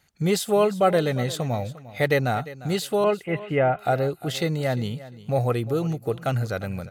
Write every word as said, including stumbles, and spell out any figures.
Miss world बादायलायनाय समाव, हेडना miss world Asia आरो अशिनियानि महरैबो मुकुट गानहोजादोंमोन।